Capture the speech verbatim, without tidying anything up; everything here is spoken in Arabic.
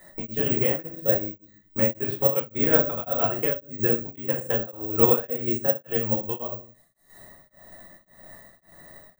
ينشغل جامد في ما ينزلش فترة كبيرة، فبقى بعد كده زي ما يكون بيكسل أو اللي هو إيه يستثقل الموضوع.